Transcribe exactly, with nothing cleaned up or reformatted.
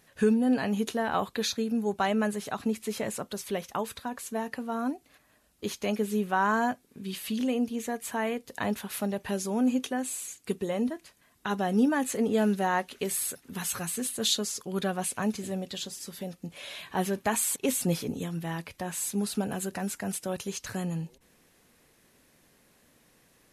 Hymnen an Hitler auch geschrieben, wobei man sich auch nicht sicher ist, ob das vielleicht Auftragswerke waren. Ich denke, sie war, wie viele in dieser Zeit, einfach von der Person Hitlers geblendet. Aber niemals in ihrem Werk ist was Rassistisches oder was Antisemitisches zu finden. Also das ist nicht in ihrem Werk. Das muss man also ganz, ganz deutlich trennen.